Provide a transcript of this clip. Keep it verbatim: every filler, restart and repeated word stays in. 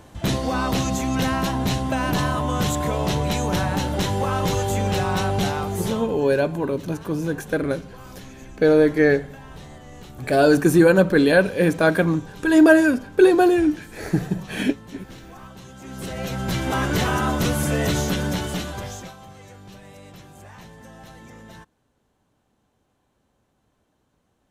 Why would you lie about how much coal you have? Why would you lie about... O era por otras cosas externas. Pero de que cada vez que se iban a pelear, estaba Carmen, ¡peleen mareos! ¡Peleen mareos!